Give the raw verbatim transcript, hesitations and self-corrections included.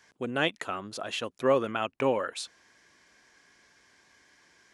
When night comes, I shall throw them outdoors.